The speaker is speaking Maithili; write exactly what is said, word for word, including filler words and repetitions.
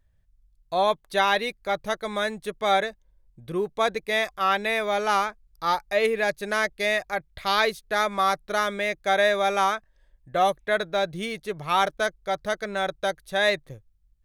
औपचारिक कथक मञ्चपर, ध्रुपदकेँ आनयवला आ एहि रचनाकेँ अट्ठाइसटा मात्रामे करयवला डॉ. दधीच भारतक कथक नर्तक छथि।